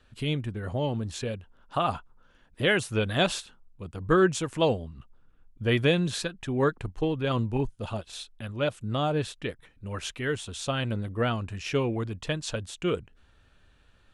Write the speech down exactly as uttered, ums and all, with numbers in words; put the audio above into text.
came to their home and said, "Ha, there's the nest, but the birds are flown." They then set to work to pull down both the huts, and left not a stick, nor scarce a sign on the ground to show where the tents had stood.